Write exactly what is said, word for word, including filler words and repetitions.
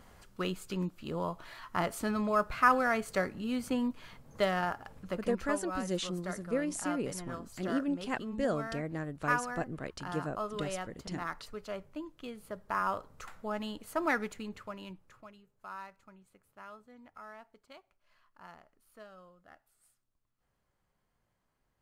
wasting fuel. Uh, so the more power I start using, the the But their present position was a very serious one, and even Captain Bill dared not advise Button-Bright to give uh, up the desperate up attempt. Max, which I think is about twenty, somewhere between twenty and twenty-five, twenty-six thousand R F a tick. Uh, so that's